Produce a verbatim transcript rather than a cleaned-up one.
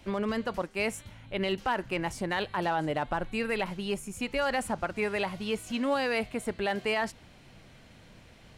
monumento porque es en el Parque Nacional a la Bandera. A partir de las diecisiete horas, a partir de las diecinueve es que se plantea